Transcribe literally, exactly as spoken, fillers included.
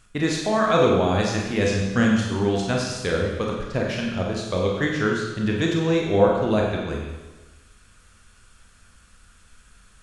It is far otherwise if he has infringed the rules necessary for the protection of his fellow creatures, individually or collectively.